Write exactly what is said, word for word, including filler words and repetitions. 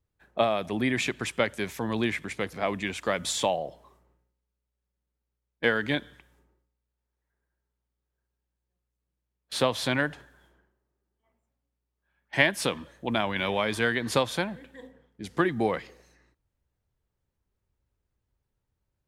uh, the leadership perspective, from a leadership perspective, how would you describe Saul? Arrogant? Self-centered? Handsome. Well, now we know why he's arrogant and self-centered. He's a pretty boy.